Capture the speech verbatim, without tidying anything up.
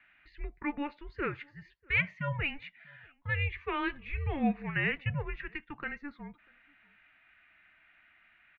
pro Boston Celtics, especialmente quando a gente fala de novo, né? De novo a gente vai ter que tocar nesse assunto.